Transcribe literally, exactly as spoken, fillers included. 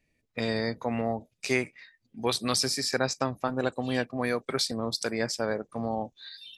Eh, como que vos, no sé si serás tan fan de la comida como yo, pero sí me gustaría saber cómo